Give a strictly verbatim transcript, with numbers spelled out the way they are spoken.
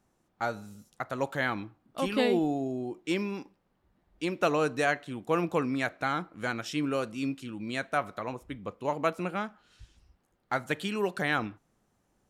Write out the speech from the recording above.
אז אתה לא קיים. אוקיי. כאילו, אם, אם אתה לא יודע, כאילו, קודם כל מי אתה, ואנשים לא יודעים, כאילו, מי אתה, ואתה לא מספיק בטוח בעצמך, אז זה כאילו לא קיים.